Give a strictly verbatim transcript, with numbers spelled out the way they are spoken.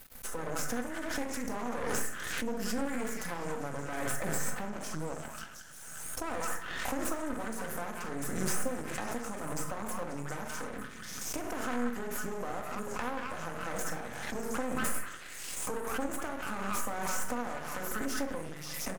For seven hundred fifty dollars, luxurious Italian leather bags, and so much more. Plus, qualifying Weissler factories that use safe, ethical, and responsible manufacturing. Get the high-end goods you love without the high price tag with Quince. Go to quince dot com slash style for free shipping and